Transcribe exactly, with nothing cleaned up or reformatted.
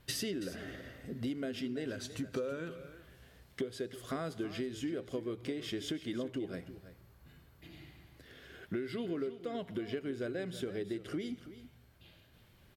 Difficile d'imaginer la stupeur que cette phrase de Jésus a provoquée chez ceux qui l'entouraient. Le jour où le temple de Jérusalem serait détruit,